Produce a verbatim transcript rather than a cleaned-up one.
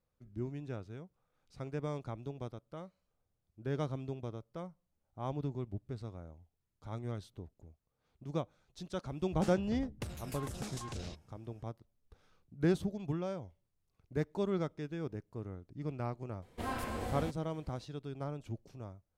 묘미인지 아세요? 상대방은 감동받았다. 내가 감동받았다. 아무도 그걸 못 뺏어가요. 강요할 수도 없고. 누가 진짜 감동받았니? 안 받은 척 해주세요. 감동받 내 속은 몰라요. 내 거를 갖게 돼요. 내 거를. 이건 나구나. 다른 사람은 다 싫어도 나는 좋구나.